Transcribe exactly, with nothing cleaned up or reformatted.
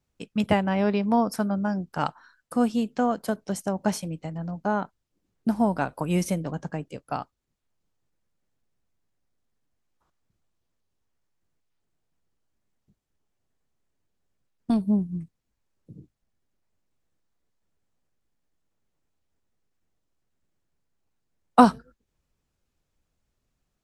みたいなよりも、そのなんか、コーヒーとちょっとしたお菓子みたいなのが、の方がこう優先度が高いっていうか、うんうんうん。あ、